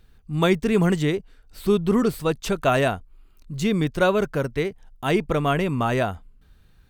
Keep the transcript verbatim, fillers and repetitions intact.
मैत्री म्हणजे सुदृढ स्वच्छ काया, जी मित्रावर करते आईप्रमाणे माया.